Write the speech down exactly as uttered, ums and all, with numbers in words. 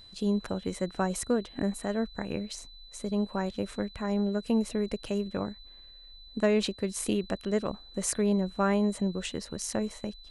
Jean thought his advice good, and said her prayers, sitting quietly for a time looking through the cave door. Though she could see but little, the screen of vines and bushes was so thick